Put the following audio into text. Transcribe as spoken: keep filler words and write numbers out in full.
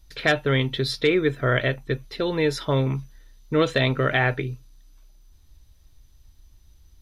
Catherine to stay with her at the Tilneys home, Northanger Abbey.